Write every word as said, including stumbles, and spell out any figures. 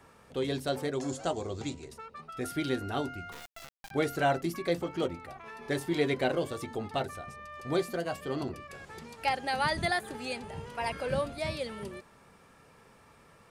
Soy el salsero Gustavo Rodríguez. Desfiles náuticos, muestra artística y folclórica, desfile de carrozas y comparsas, muestra gastronómica. Carnaval de la Subienda, para Colombia y el mundo.